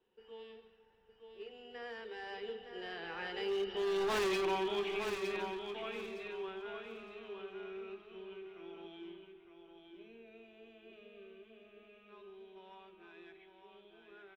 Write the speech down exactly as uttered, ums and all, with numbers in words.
إنما يتلى عليكم غير محرم الصيد وأنتم حرم إن الله يحكم